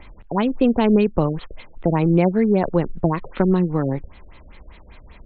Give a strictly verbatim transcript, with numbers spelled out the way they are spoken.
I think I may boast that I never yet went back from my word.